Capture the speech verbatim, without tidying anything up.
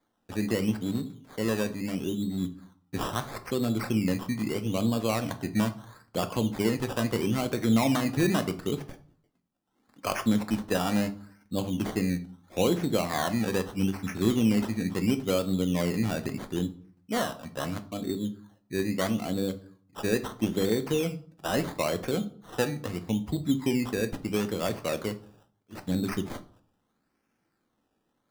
sind ja nicht Lebensfollower, die man irgendwie befasst, sondern das sind Menschen, die irgendwann mal sagen, ach guck mal, da kommt sehr interessante Inhalte, genau mein Thema betrifft. Das möchte ich gerne noch ein bisschen häufiger haben, oder zumindest regelmäßig informiert werden, wenn neue Inhalte entstehen. Ja, und dann hat man eben irgendwann eine selbstgewählte Reichweite, also vom Publikum selbstgewählte Reichweite. Ich nenne das jetzt